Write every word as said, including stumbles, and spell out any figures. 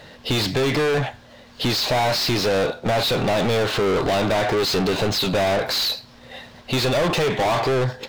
He's bigger, he's fast, he's a matchup nightmare for linebackers and defensive backs. He's an okay blocker,